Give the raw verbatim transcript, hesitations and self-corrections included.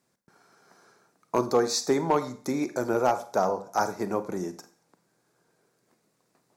Ond does dim oedi yn yr ardal ar hyn o bryd.